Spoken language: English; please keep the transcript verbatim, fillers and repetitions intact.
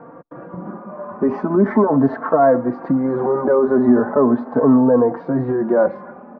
The solution I've described is to use Windows as your host and Linux as your guest.